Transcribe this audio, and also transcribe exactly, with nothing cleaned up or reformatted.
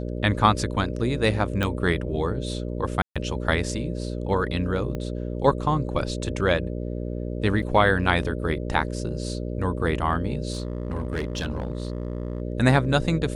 and consequently they have no great wars, or financial crises, or inroads, or conquest to dread. They require neither great taxes, nor great armies, nor great generals, and they have nothing to